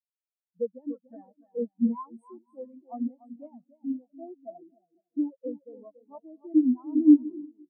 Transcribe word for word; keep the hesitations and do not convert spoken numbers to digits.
The Democrat is now supporting our next guest, Tina Forte, who is the Republican nominee